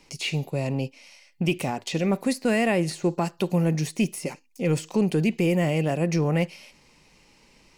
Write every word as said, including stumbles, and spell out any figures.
cinque anni di carcere, ma questo era il suo patto con la giustizia e lo sconto di pena è la ragione